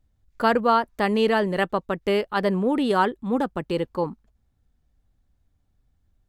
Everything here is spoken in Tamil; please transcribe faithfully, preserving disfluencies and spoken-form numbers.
கர்வா தண்ணீரால் நிரப்பப்பட்டு அதன் மூடியால் மூடப்பட்டிருக்கும்.